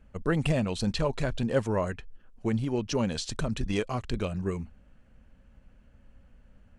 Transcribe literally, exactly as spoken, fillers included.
Bring candles and tell Captain Everard when he will join us to come to the octagon room.